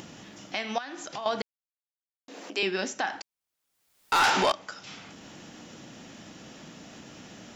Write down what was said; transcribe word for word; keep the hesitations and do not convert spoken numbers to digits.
And once all they, they will start artwork.